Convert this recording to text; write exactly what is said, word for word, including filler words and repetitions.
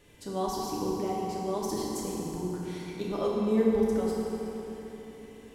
Zoals dus die opleiding, zoals dus het tweede boek. Ik wil ook meer podcasts